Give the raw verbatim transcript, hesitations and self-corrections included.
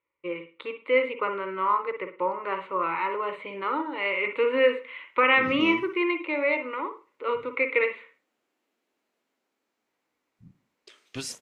eh, quites y cuando no, que te pongas o algo así, ¿no? Eh, entonces, para mí Ujú. eso tiene que ver, ¿no? ¿O tú qué crees? Pues